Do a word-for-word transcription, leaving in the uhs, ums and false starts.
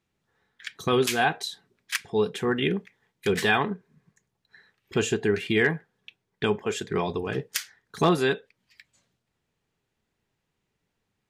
Close that, pull it toward you, go down, push it through here, don't push it through all the way, close it,